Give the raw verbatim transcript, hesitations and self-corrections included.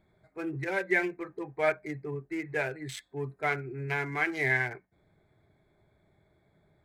Penjahat yang bertobat itu tidak disebutkan namanya.